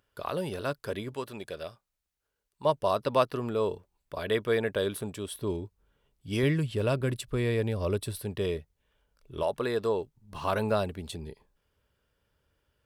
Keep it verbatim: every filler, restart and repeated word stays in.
కాలం ఎలా కరిగిపోతుంది కదా! మా పాత బాత్రూంలో పాడైపోయిన టైల్స్ను చూస్తూ, ఏళ్లు ఎలా గడిచిపోయాయని ఆలోచిస్తుంటే లోపల ఏదో భారంగా అనిపించింది.